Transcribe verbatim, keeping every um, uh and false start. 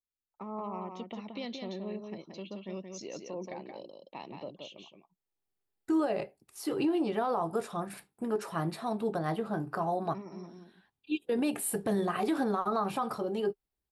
啊，就把它变成一个很就是很有节奏感的版本是吗？对，就因为你知道老歌传那个传唱度本来就很高嘛，嗯嗯嗯。一 remix 本来就很朗朗上口的那个